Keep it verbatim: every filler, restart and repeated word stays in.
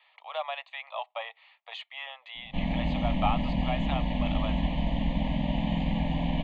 Oder meinetwegen auch bei, bei Spielen, die, die vielleicht sogar einen Basispreis haben, wo man aber